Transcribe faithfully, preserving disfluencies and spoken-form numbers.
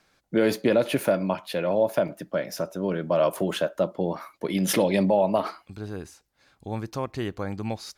Vi har ju spelat tjugofem matcher och har femtio poäng, så att det vore ju bara att fortsätta på, på inslagen bana. Precis. Och om vi tar tio poäng, då måste